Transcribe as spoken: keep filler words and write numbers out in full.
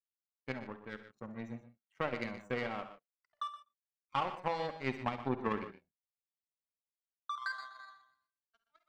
Didn't work there for some reason. Try it again. Say, uh, how tall is Michael Jordan?